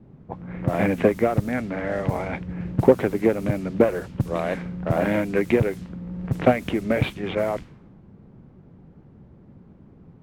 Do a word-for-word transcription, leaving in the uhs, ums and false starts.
Right. And if they got them in there, well, the quicker they get them in, the better. Right. Right. And to get a thank you messages out